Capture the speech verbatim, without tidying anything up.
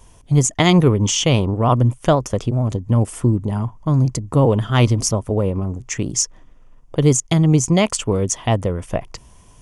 In his anger and shame, Robin felt that he wanted no food now, only to go and hide himself away among the trees. But his enemy's next words had their effect.